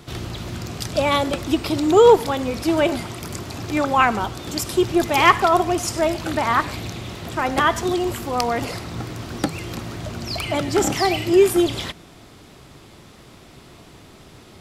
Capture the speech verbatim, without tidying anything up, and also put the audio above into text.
And you can move when you're doing your warm-up. Just keep your back all the way straight and back. Try not to lean forward. And just kind of easy